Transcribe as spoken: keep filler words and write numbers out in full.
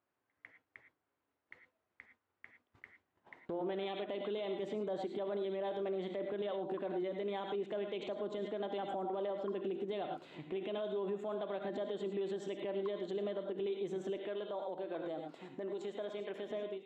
तो मैंने यहाँ पे टाइप कर लिया एम के सिंह दस इक्यावन, ये मेरा है तो मैंने इसे टाइप कर लिया, ओके कर दीजिए। देन यहाँ पे इसका भी टेक्स्ट आपको चेंज करना है तो यहाँ फॉन्ट वाले ऑप्शन पे क्लिक कीजिएगा। क्लिक करने के बाद जो भी फॉन्ट आप रखना चाहते हो सिंपली उसे सिलेक्ट कर लीजिए। तो चलिए मैं तब तक के लिए इसे सिलेक्ट कर लेता हूँ, ओके करते हैं। देन कुछ इस तरह से इंटरफेस आएगा।